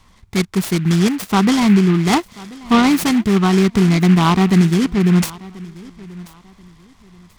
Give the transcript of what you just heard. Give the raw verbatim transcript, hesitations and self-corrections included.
தெற்கு சிட்னியின் சதர்லாந்தில் உள்ள ஹொரைசன் தேவாலயத்தில் நடந்த ஆராதனையில் பிரதமர்